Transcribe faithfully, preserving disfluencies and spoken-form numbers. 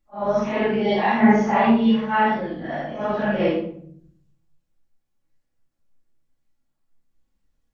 خلاص حلو جدا، يبقى احنا هنستعين بيها فعلا ال- الفترة الجاية.